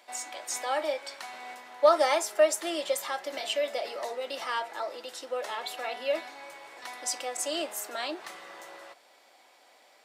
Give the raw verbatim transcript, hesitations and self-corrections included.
Let's get started. Well guys, firstly you just have to make sure that you already have L E D keyboard apps right here. As you can see, it's mine.